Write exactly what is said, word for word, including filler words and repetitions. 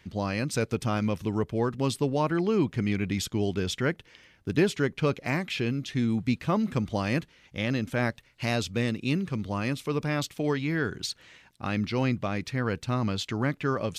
Compliance at the time of the report was the Waterloo Community School District. The district took action to become compliant and, in fact, has been in compliance for the past four years. I'm joined by Tara Thomas, Director of